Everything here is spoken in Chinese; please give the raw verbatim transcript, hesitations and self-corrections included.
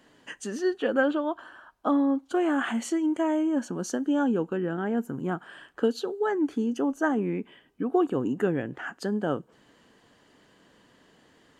只是觉得说，嗯、呃，对啊，还是应该要什么身边要有个人啊，要怎么样？可是问题就在于，如果有一个人他真的